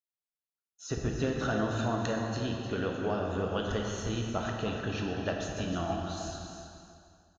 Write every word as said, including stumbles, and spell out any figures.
C'est peut-être un enfant gâté que le roi veut redresser par quelques jours d'abstinence.